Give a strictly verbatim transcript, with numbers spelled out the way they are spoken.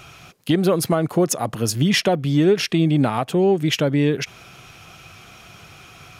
Geben Sie uns mal einen Kurzabriss. Wie stabil stehen die NATO? Wie stabil